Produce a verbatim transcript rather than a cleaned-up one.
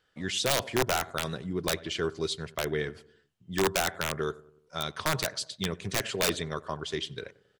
yourself, your background that you would like to share with listeners by way of your background or uh, context, you know, contextualizing our conversation today?